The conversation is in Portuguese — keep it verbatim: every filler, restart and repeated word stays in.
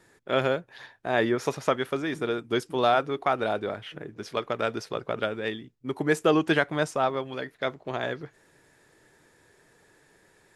Aham. Aí eu só, só sabia fazer isso, era dois pro lado, quadrado, eu acho. Aí dois pro lado, quadrado, dois pro lado, quadrado. Aí ele, no começo da luta já começava, o moleque ficava com raiva.